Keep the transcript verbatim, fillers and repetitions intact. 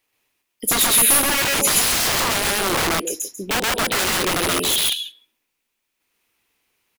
It is in ferbreid met boppen en ijs.